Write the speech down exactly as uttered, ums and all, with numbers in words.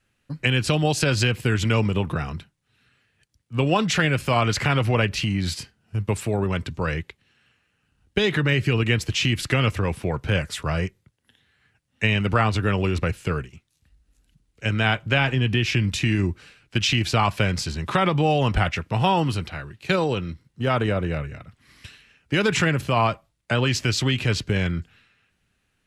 And it's almost as if there's no middle ground. The one train of thought is kind of what I teased before we went to break. Baker Mayfield against the Chiefs going to throw four picks, right? And the Browns are going to lose by thirty. And that, that in addition to the Chiefs' offense is incredible, and Patrick Mahomes and Tyreek Hill and yada, yada, yada, yada. The other train of thought, at least this week, has been